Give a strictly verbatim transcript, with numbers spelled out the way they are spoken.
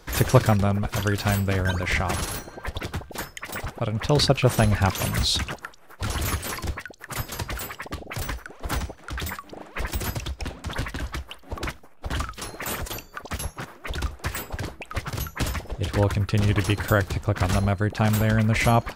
to click on them every time they are in the shop. But until such a thing happens... it will continue to be correct to click on them every time they are in the shop.